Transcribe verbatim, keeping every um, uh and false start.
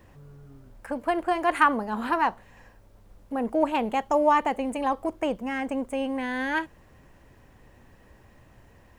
คือเพื่อนๆก็ทำเหมือนกับว่าแบบเหมือนกูเห็นแก่ตัวแต่จริงๆแล้วกูติดงานจริงๆนะ